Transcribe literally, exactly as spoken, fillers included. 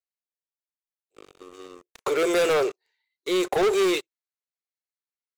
음, 그러면은 이 고기